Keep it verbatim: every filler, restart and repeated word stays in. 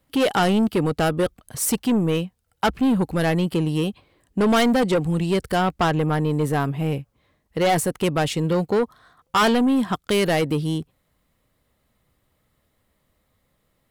کے آئین کے مطابق سکم میں اپنی حکمرانی کے لیے نمائندہ جمہوریت کا پارلیمانی نظام ہے۔ ریاست کے باشندوں کو عالمی حق رائے دہی